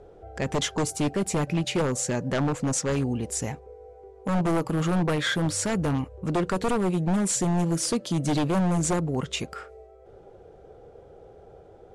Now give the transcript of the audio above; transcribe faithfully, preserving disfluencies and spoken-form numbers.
Коттедж Кости и Кати отличался от домов на своей улице. Он был окружен большим садом, вдоль которого виднелся невысокий деревянный заборчик.